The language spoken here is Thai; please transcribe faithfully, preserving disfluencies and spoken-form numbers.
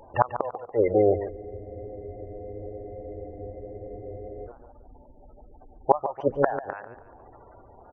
ทำตัวปกติดีว่าเขาคิดแบบนั้น